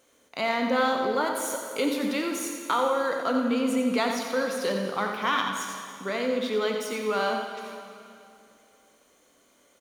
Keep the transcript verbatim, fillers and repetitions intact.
And uh, let's introduce our amazing guest first and our cast. Ray, would you like to uh,